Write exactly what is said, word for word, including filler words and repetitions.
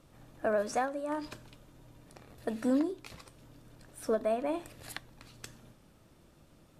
a Roselia, a Goomy, Flabébé,